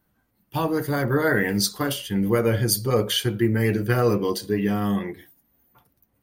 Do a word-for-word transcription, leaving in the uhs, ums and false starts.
Public librarians questioned whether his books should be made available to the young.